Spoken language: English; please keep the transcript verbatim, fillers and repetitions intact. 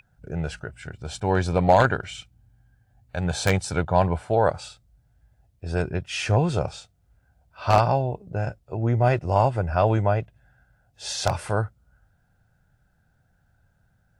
in the scriptures, the stories of the martyrs and the saints that have gone before us, is that it shows us how that we might love and how we might suffer